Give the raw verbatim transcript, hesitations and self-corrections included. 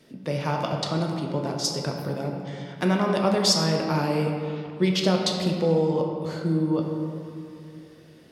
They have a ton of people that stick up for them. And then on the other side, I reached out to people who